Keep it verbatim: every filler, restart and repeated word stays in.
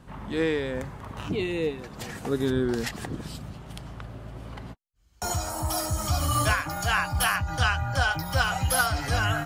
Yeah. Yeah. Look at it.